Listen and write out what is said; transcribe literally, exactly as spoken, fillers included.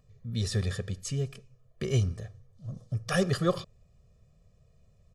wie soll ich eine Beziehung beenden? Und das hat mich wirklich